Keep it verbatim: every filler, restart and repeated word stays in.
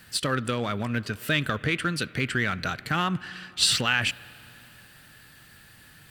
Started, though, I wanted to thank our patrons at patreon.com slash